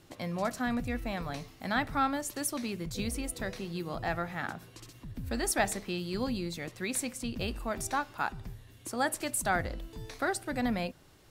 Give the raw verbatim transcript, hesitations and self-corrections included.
and more time with your family, and I promise this will be the juiciest turkey you will ever have. For this recipe, you will use your three sixty eight quart stock pot. So let's get started. First, we're going to make